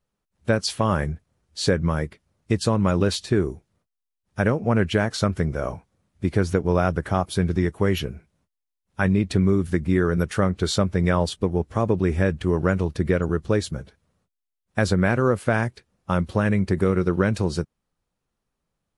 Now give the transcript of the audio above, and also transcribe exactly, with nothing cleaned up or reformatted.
That's fine, said Mike, it's on my list too. I don't want to jack something though, because that will add the cops into the equation. I need to move the gear in the trunk to something else, but will probably head to a rental to get a replacement. As a matter of fact, I'm planning to go to the rentals at